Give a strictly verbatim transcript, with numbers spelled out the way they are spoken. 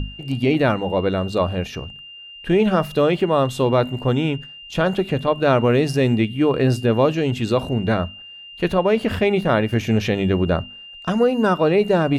دیگه‌ای در مقابلم ظاهر شد. تو این هفته‌هایی که با هم صحبت می‌کنیم چند تا کتاب درباره زندگی و ازدواج و این چیزا خوندم. کتابایی که خیلی تعریفشون رو شنیده بودم. اما این مقاله ده